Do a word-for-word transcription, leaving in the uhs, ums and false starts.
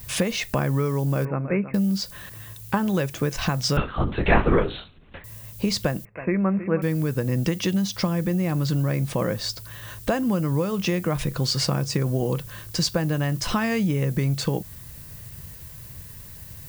fished by rural Mozambicans, and lived with Hadza hunter-gatherers. He spent two months living with an indigenous tribe in the Amazon rainforest, then won a Royal Geographical Society award to spend an entire year being taught